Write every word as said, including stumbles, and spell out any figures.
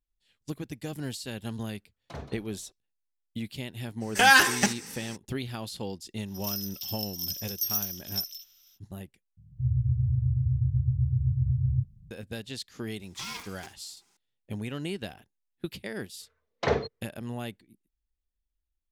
look what the governor said. I'm like, it was, you can't have more than three fam three households in one home at a time. And I'm like, th that's just creating stress. And we don't need that. Who cares? I'm like,